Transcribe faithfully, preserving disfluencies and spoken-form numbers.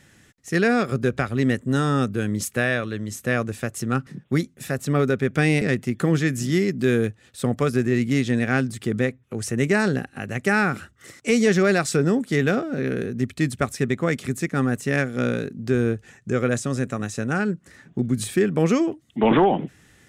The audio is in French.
C'est l'heure de parler maintenant d'un mystère, le mystère de Fatima. Oui, Fatima Oda-Pépin a été congédiée de son poste de délégué général du Québec au Sénégal, à Dakar. Et il y a Joël Arsenault qui est là, euh, député du Parti québécois et critique en matière euh, de, de relations internationales, au bout du fil. Bonjour. Bonjour.